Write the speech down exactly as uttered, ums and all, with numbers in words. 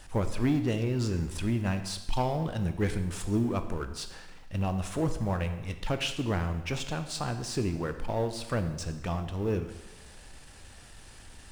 For three days and three nights Paul and the griffin flew upwards, and on the fourth morning it touched the ground just outside the city where Paul's friends had gone to live.